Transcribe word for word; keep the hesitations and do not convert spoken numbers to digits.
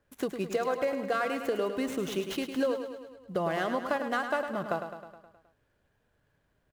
चुकीचे वटेन गाडी चलोवपी सुशिक्षीत लोक दोळ्यां मुखार नाकात म्हाका.